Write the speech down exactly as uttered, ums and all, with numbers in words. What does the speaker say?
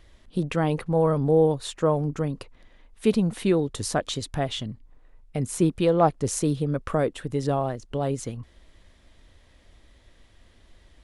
He drank more and more strong drink, fitting fuel to such his passion, and Sepia liked to see him approach with his eyes blazing.